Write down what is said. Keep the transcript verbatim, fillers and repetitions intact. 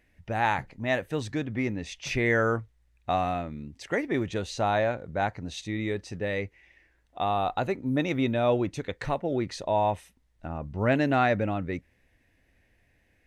back. Man, it feels good to be in this chair. Um, it's great to be with Josiah back in the studio today. Uh, I think many of you know we took a couple weeks off. Uh, Bren and I have been on vacation